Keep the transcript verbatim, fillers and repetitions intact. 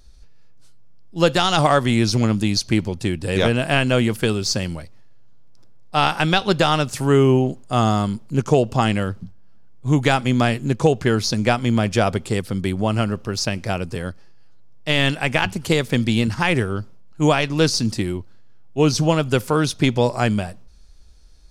LaDonna Harvey is one of these people too, Dave, yeah. and I know you'll feel the same way. Uh, I met LaDonna through um, Nicole Piner, who got me my, Nicole Pearson got me my job at K F M B, one hundred percent got it there. And I got to K F M B, and Hyder, who I'd listened to, was one of the first people I met.